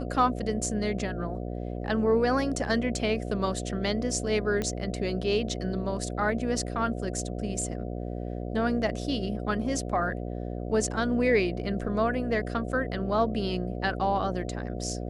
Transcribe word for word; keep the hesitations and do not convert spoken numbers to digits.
confidence in their general, and were willing to undertake the most tremendous labors and to engage in the most arduous conflicts to please him, knowing that he, on his part, was unwearied in promoting their comfort and well-being at all other times.